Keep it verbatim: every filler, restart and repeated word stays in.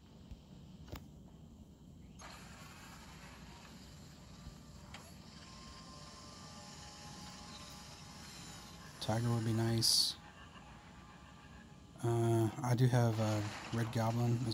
Tiger would be nice. Uh, I do have a Red Goblin as